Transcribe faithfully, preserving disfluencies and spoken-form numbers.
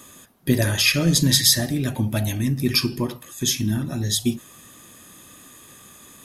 Per a això és necessari l'acompanyament i el suport professional a les víctimes.